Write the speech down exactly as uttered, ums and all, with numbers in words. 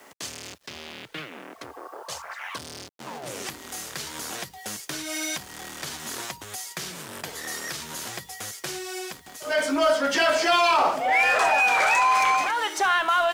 Make some noise for Jeff Shaw! Yeah.